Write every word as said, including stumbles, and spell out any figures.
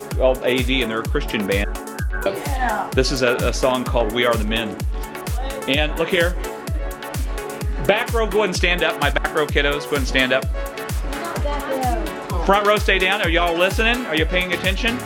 Well, A E D, and they're a Christian band. Yeah. This is a, a song called We Are the Men. And look here. Back row, go ahead and stand up. My back row kiddos, go ahead and stand up. Front row, stay down. Are y'all listening? Are you paying attention?